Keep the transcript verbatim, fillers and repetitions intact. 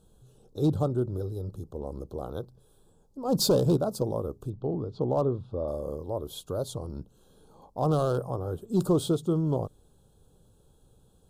eight hundred million people on the planet. You might say, hey, that's a lot of people. That's a lot of uh, a lot of stress on on our on our ecosystem.